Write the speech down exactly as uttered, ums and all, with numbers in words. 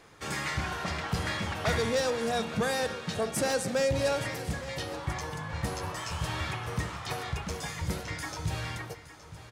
Over here we have Brad from Tasmania.